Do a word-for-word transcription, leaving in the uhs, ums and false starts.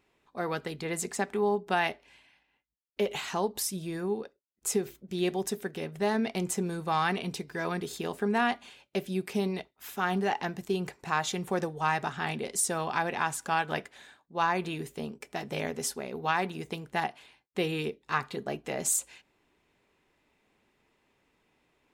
or what they did is acceptable, but it helps you to be able to forgive them and to move on and to grow and to heal from that if you can find that empathy and compassion for the why behind it. So I would ask God, like, why do you think that they are this way? Why do you think that they acted like this?